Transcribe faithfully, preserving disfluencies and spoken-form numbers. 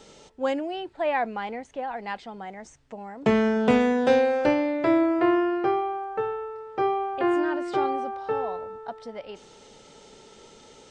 When we play our minor scale, our natural minor form, it's not as strong as a Paul up to the eighth.